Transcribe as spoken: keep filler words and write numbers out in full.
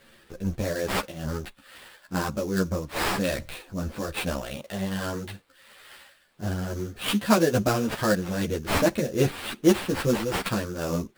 in Paris, and uh, but we were both sick, unfortunately, and um, she caught it about as hard as I did. The second, if if this was this time though,